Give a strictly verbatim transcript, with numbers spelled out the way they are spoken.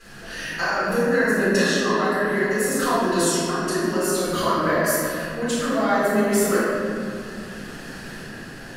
Uh, then there's an additional record here. This is called the Destructive List of Convicts, which provides maybe some